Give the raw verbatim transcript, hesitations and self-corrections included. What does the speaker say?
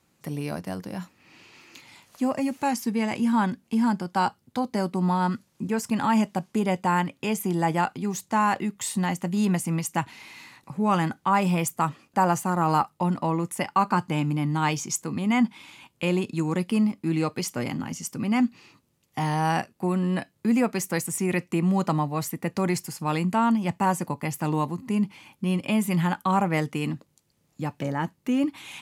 liioiteltuja? Joo, ei ole päässyt vielä ihan, ihan tota toteutumaan, joskin aihetta pidetään esillä ja just tämä yksi näistä viimeisimmistä huolenaiheista tällä saralla on ollut se akateeminen naisistuminen, eli juurikin yliopistojen naisistuminen. Ää, kun yliopistoista siirryttiin muutama vuosi sitten todistusvalintaan ja pääsykokeesta luovuttiin, niin ensinhän arveltiin ja pelättiin,